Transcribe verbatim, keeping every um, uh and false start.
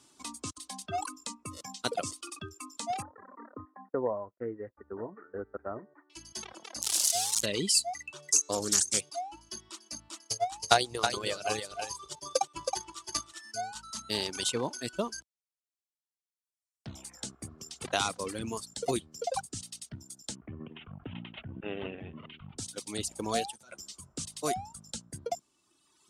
Otro. Coba oke di este tubo del otro lado. seis. O una G. Ay, no, Ay, no voy a agarrar, voy a agarrar esto. Eh, ¿Me llevo esto? Está, volvemos. Uy. Eh, lo que me dice que me voy a chocar. Uy.